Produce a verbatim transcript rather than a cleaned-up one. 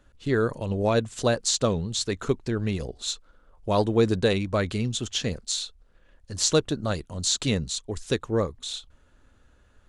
Here, on wide flat stones, they cooked their meals, whiled away the day by games of chance, and slept at night on skins or thick rugs.